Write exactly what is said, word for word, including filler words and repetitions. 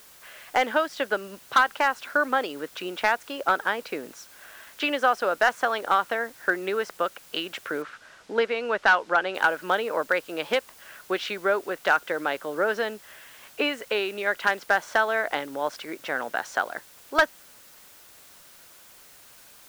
and host of the podcast Her Money with Jean Chatzky on iTunes. Jean is also a best-selling author. Her newest book, Age Proof, Living Without Running Out of Money or Breaking a Hip, which she wrote with Doctor Michael Rosen, is a New York Times bestseller and Wall Street Journal bestseller. Let's